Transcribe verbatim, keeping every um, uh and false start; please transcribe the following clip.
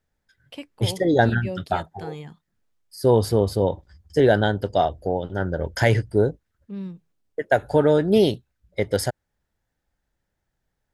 結構大で一人がなんときい病気やかこう、ったんや。そうそうそう、一人がなんとかこう、なんだろう、回復うん。してた頃に、えっと、